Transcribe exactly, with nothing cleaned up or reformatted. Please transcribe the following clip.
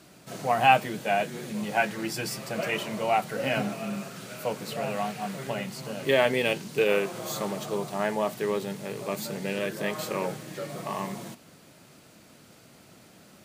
weren't happy with that, and you had to resist the temptation and go after him and focus rather on, on the play instead. Yeah, I mean, uh, the so much little time left. There wasn't uh, less than a minute, I think. So, um,